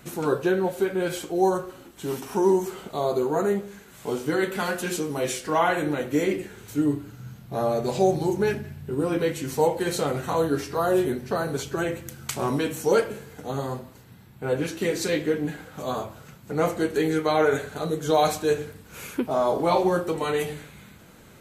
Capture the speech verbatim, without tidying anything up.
for general fitness or to improve uh, the running. I was very conscious of my stride and my gait through uh, the whole movement. It really makes you focus on how you're striding and trying to strike uh, mid-foot. Um, and I just can't say good uh, enough good things about it. I'm exhausted. Uh, well worth the money.